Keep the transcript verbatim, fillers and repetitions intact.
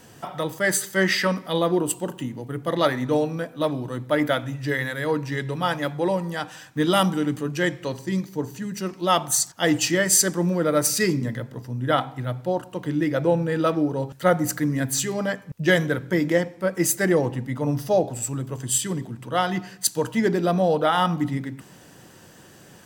Dal fast fashion al lavoro sportivo, per parlare di donne, lavoro e parità di genere. Oggi e domani a Bologna, nell'ambito del progetto Think for Future Labs, A I C S promuove la rassegna che approfondirà il rapporto che lega donne e lavoro tra discriminazione, gender pay gap e stereotipi, con un focus sulle professioni culturali, sportive e della moda, ambiti che